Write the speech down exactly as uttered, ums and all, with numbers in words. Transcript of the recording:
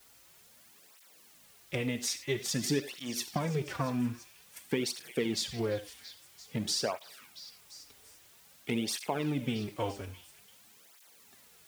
And it's it's as if he's finally come face to face with himself. And he's finally being open.